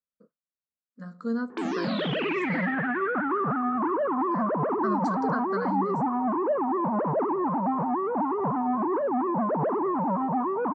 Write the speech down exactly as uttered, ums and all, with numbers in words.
なくなってたようですね。あの、ちょっとだったらいいんです。